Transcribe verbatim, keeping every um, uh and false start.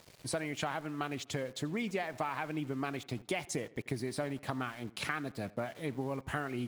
something which I haven't managed to, to read yet, but I haven't even managed to get it because it's only come out in Canada, but it will apparently